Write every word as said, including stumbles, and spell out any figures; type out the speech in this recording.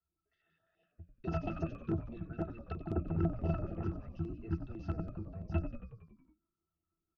Escucho el movimiento de tu corazón. Aquí estoy siendo compensado.